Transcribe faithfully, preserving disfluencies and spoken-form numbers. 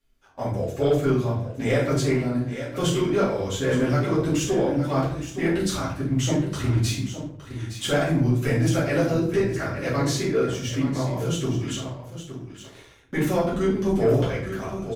Om vores forfædre, neandertalerne, forstod jeg også, at man har gjort dem stor umret ved at betragte dem som primitive. Tværtimod fandtes der allerede dengang avancerede systemer og forståelser. Men for at begynde på vores breddegrad,